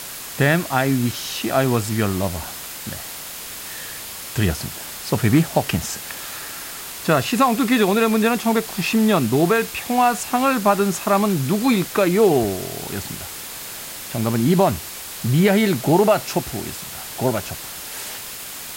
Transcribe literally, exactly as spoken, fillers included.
Damn, I wish I was your lover. 네, 들으셨습니다. 소피 B. 호킨스. 자, 시사 엉뚱 퀴즈. 오늘의 문제는 천구백구십 년 노벨 평화상을 받은 사람은 누구일까요? 였습니다. 정답은 이 번 미하일 고르바초프였습니다. 고르바초프.